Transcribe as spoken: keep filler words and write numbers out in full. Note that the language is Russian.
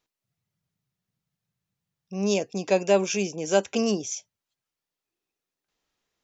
нет никогда в жизни заткнись